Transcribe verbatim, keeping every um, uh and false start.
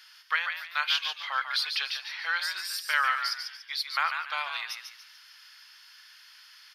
Banff National Park suggests Harris's sparrows use mountain valleys